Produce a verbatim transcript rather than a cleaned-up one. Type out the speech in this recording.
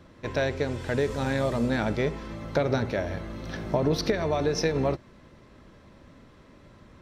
कहता है कि हम खड़े कहाँ हैं और हमने आगे करना क्या है, और उसके हवाले से मर्द